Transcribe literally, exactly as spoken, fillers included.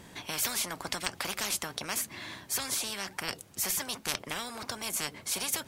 えー、孫子の言葉繰り返しておきます。孫子曰く、進みて名を求めず退